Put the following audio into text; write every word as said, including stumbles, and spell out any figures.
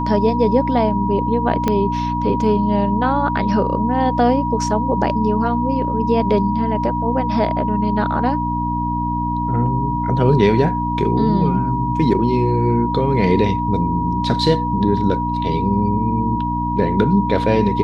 thời gian giờ giấc làm việc như vậy thì thì thì nó ảnh hưởng tới cuộc sống của bạn nhiều không? Ví dụ gia đình hay là các mối quan hệ đồ này nọ đó. Ờ, ảnh hưởng nhiều chứ, kiểu Ừ. ờ, ví dụ như có ngày đây mình sắp xếp lịch hẹn đàn đúng cà phê này kia